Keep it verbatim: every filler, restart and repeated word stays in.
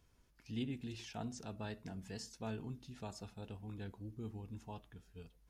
Lediglich Schanzarbeiten am Westwall und die Wasserförderung der Grube wurden fortgeführt.